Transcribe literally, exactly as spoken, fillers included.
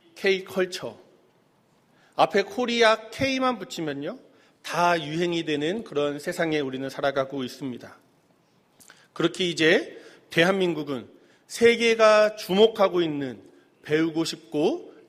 K컬처. 앞에 코리아 K만 붙이면요, 다 유행이 되는 그런 세상에 우리는 살아가고 있습니다. 그렇게 이제 대한민국은 세계가 주목하고 있는, 배우고 싶고